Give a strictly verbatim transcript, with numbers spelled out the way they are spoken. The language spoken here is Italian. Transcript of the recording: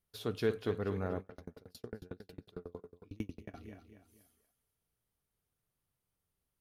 Soggetto per una rappresentazione del titolo Lilia.